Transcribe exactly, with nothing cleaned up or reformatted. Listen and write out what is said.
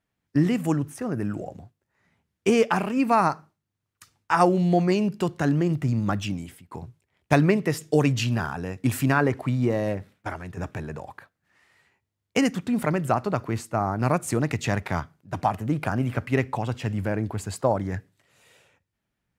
l'evoluzione dell'uomo e arriva a un momento talmente immaginifico, talmente originale. Il finale qui è veramente da pelle d'oca. Ed è tutto inframmezzato da questa narrazione che cerca, da parte dei cani, di capire cosa c'è di vero in queste storie.